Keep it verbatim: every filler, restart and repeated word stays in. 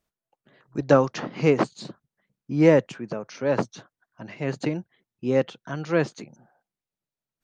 Without haste, yet without rest, and hasting, yet unresting.